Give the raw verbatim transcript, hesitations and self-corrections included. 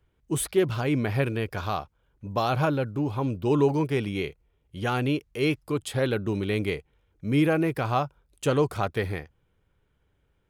اس کے بھائی مہر نے کہا، بارہ لڈو ہم دو لوگوں کے لیے، یعنی ایک کو چھ لڈو ملیں گے۔ میرا نے کہا، چلو کھاتے ہیں۔